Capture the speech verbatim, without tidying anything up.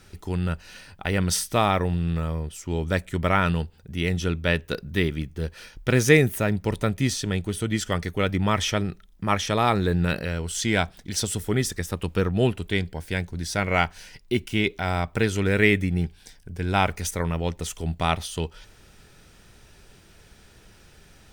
con I Am a Star, un suo vecchio brano di Angel Beth David. Presenza importantissima in questo disco anche quella di Marshall, Marshall Allen, eh, ossia il sassofonista che è stato per molto tempo a fianco di Sun Ra e che ha preso le redini dell'orchestra una volta scomparso